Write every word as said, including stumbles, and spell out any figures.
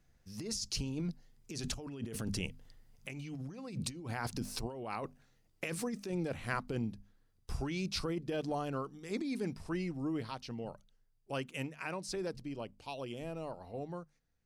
This team is a totally different team. And you really do have to throw out everything that happened pre-trade deadline or maybe even pre-Rui Hachimura. Like, and I don't say that to be like Pollyanna or Homer.